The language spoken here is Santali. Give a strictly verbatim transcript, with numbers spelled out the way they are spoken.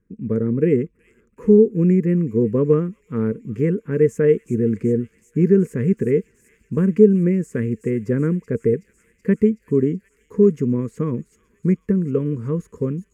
ᱵᱟᱨᱟᱢ ᱨᱮ ᱠᱷᱳ ᱩᱱᱤᱨᱮᱱ ᱜᱚᱼᱵᱟᱵᱟ ᱟᱨ ᱜᱮᱞ ᱟᱨᱮᱥᱟᱭ ᱤᱨᱟᱹᱞᱜᱮᱞ ᱤᱨᱟᱹᱞ ᱥᱟᱹᱦᱤᱛ ᱨᱮ ᱵᱟᱨᱜᱮᱞ ᱢᱮ ᱥᱟᱹᱦᱤᱛᱮ ᱡᱟᱱᱟᱢ ᱠᱟᱛᱮᱫ ᱠᱟᱹᱴᱤᱡ ᱠᱩᱲᱤ ᱠᱷᱳ ᱡᱩᱢᱟᱣ ᱥᱟᱣ ᱢᱤᱫᱴᱟᱝ ᱞᱚᱝ ᱦᱟᱣᱩᱥ ᱠᱷᱚᱱ